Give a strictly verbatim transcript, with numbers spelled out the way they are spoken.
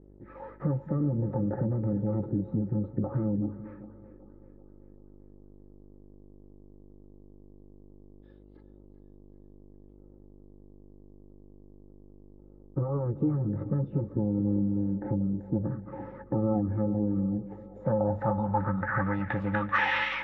放三年的本科那感觉还挺新鲜挺快的。哦，这样的，那确实可能是吧。不过我还没有上完三年的本科，我也不知道。